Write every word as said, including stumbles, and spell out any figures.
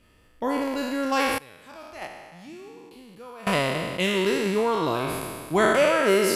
Or even live your life there. How about that? You can go ahead and live your life wherever it is